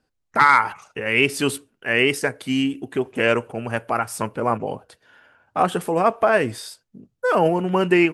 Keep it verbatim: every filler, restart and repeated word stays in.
Tá, é esse, os- é esse aqui o que eu quero como reparação pela morte. A Asha falou, rapaz, não, eu não mandei.